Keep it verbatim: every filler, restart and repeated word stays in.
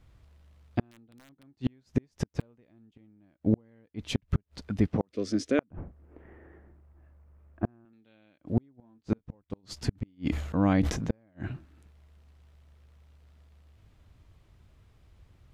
And now I'm going to use this to tell the engine where it should put the portals instead. And uh, we want the portals to be right there.